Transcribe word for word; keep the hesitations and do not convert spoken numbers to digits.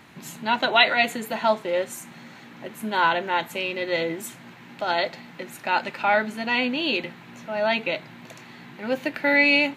It's not that white rice is the healthiest. It's not. I'm not saying it is. But it's got the carbs that I need. So I like it. And with the curry,